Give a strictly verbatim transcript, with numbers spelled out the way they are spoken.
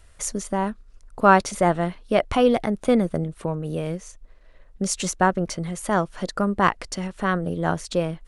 Miss was there, quiet as ever, yet paler and thinner than in former years. Mistress Babington herself had gone back to her family last year